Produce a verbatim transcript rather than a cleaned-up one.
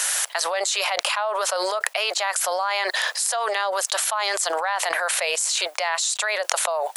As when she had cowed with a look Ajax the lion, so now with defiance and wrath in her face, she dashed straight at the foe.